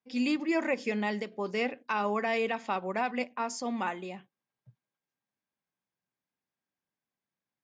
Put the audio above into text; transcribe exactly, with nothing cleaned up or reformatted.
El equilibrio regional de poder ahora era favorable a Somalia.